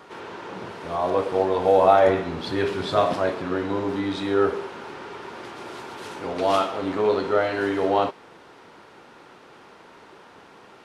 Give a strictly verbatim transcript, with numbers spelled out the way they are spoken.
I'll look over the whole hide and see if there's something I can remove easier. You'll want, when you go to the grinder, you'll want